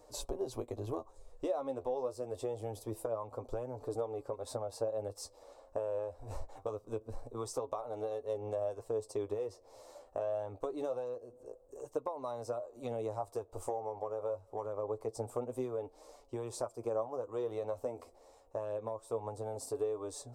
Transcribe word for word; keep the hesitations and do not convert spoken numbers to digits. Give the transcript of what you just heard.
spinner's wicket as well. Yeah, I mean the bowlers in the change rooms, to be fair, aren't complaining, because normally you come to Somerset and it's uh, well, the, the, it was still batting in the in uh, the first two days. Um, but you know the the bottom line is that you know you have to perform on whatever whatever wicket's in front of you, and you just have to get on with it really. And I think uh, Mark Stoneman's innings today was